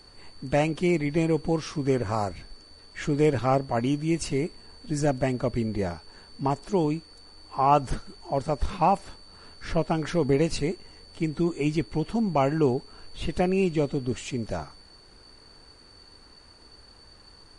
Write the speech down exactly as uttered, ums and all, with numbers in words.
ব্যাংকে ঋণের ওপর সুদের হার সুদের হার বাড়িয়ে দিয়েছে রিজার্ভ ব্যাংক অফ ইন্ডিয়া। মাত্রই আধ অর্থাৎ হাফ শতাংশ বেড়েছে, কিন্তু এই যে প্রথম বাড়ল সেটা নিয়েই যত দুশ্চিন্তা।